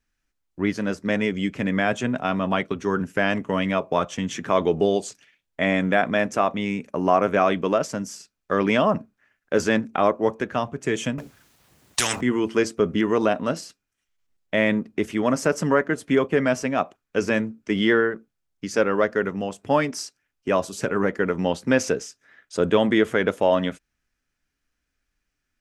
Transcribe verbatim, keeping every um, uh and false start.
Reason, as many of you can imagine, I'm a Michael Jordan fan growing up watching Chicago Bulls, and that man taught me a lot of valuable lessons early on, as in outwork the competition, don't be ruthless, but be relentless. And if you want to set some records, be okay messing up. As in the year he set a record of most points, he also set a record of most misses. So don't be afraid to fall on your